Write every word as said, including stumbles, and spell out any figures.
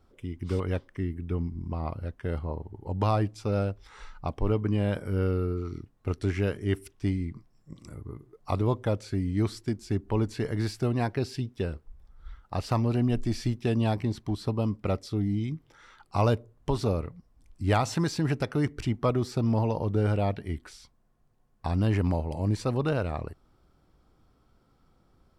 kdo, jaký kdo má jakého obhájce a podobně, protože i v té advokaci, justici, policii existují nějaké sítě. A samozřejmě ty sítě nějakým způsobem pracují, ale pozor, já si myslím, že takových případů se mohlo odehrát X. A ne, že mohlo, oni se odehráli.